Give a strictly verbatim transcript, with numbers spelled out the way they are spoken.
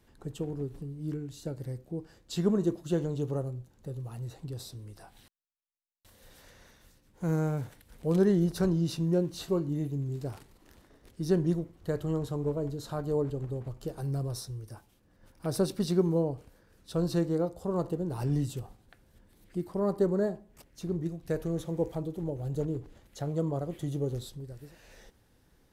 그쪽으로 일을 시작을 했고 지금은 이제 국제경제부라는 데도 많이 생겼습니다. 어, 오늘이 이천이십 년 칠월 일일입니다. 이제 미국 대통령 선거가 이제 사 개월 정도밖에 안 남았습니다. 아시다시피 지금 뭐 전 세계가 코로나 때문에 난리죠. 이 코로나 때문에 지금 미국 대통령 선거판도 뭐 완전히 작년 말하고 뒤집어졌습니다.